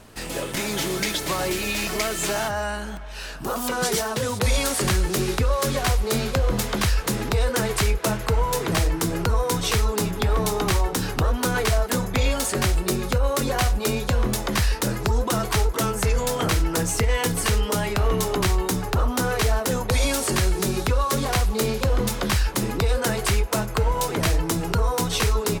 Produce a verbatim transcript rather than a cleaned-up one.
Я вижу лишь твои глаза. Мама, я влюбился в нее, я в нее. Мне найти покоя ни ночью, ни днем. Мама, я влюбился в нее, я в нее. Как глубоко пронзила на сердце мое. Мама, я влюбился в нее, я в нее. Мне найти покоя ни ночью, ни